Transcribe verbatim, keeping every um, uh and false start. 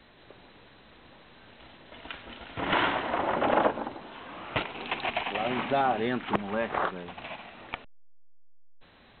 Lazarento, moleque, velho.